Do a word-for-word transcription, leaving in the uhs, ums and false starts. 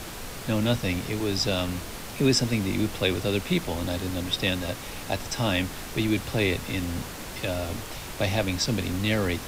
No, nothing. It was um, it was something that you would play with other people, and I didn't understand that at the time. But you would play it in uh, by having somebody narrate